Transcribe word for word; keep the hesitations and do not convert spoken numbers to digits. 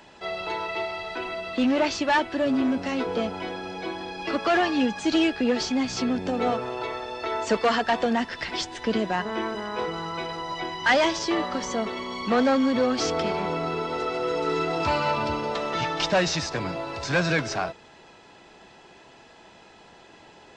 日暮はアプロに向かいて心に移りゆくよしな仕事をそこはかとなく書き作れば怪しゅうこそ物苦しける。筆記体システムつれづれ草